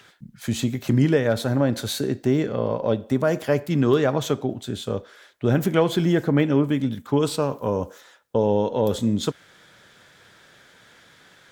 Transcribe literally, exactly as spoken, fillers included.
fysik- og kemilærer, så han var interesseret i det, og, og det var ikke rigtig noget, jeg var så god til. Så du ved, han fik lov til lige at komme ind og udvikle lidt kurser, og, og, og sådan, så